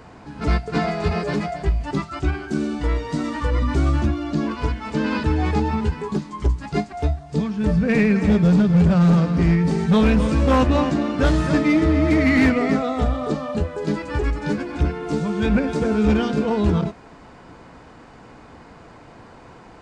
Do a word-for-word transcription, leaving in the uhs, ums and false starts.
Može zvezda da nam vrati, nove s tobom da sniva. Može vetar vrati